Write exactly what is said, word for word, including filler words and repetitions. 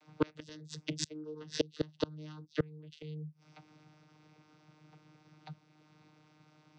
represents a single message left on the answering machine.